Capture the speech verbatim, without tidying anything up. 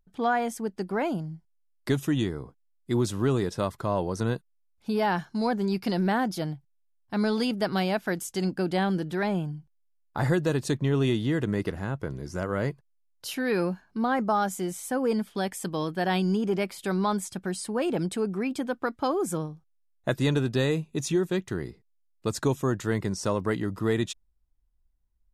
Supply us with the grain. Good for you. It was really a tough call, wasn't it? Yeah, more than you can imagine. I'm relieved that my efforts didn't go down the drain. I heard that it took nearly a year to make it happen, is that right? True. My boss is so inflexible that I needed extra months to persuade him to agree to the proposal. At the end of the day, it's your victory. Let's go for a drink and celebrate your great achievement.